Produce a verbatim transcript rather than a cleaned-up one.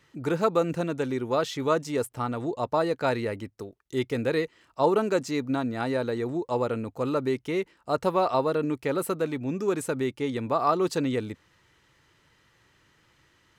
ಗೃಹಬಂಧನದಲ್ಲಿರುವ ಶಿವಾಜಿಯ ಸ್ಥಾನವು ಅಪಾಯಕಾರಿಯಾಗಿತ್ತು, ಏಕೆಂದರೆ ಔರಂಗಜೇಬ್ನ ನ್ಯಾಯಾಲಯವು ಅವರನ್ನು ಕೊಲ್ಲಬೇಕೆ ಅಥವಾ ಅವರನ್ನು ಕೆಲಸದಲ್ಲಿ ಮುಂದುವರಿಸಬೇಕೆ ಎಂಬ ಆಲೋಚನೆಯಲ್ಲಿತ್ತು.